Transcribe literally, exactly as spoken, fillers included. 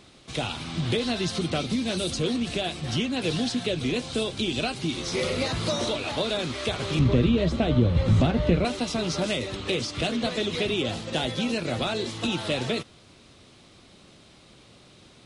Ven a disfrutar de una noche única llena de música en directo y gratis. Colaboran Carpintería Estallo, Bar Terraza Sansanet, Escanda Peluquería, Talleres Raval y Cerveza.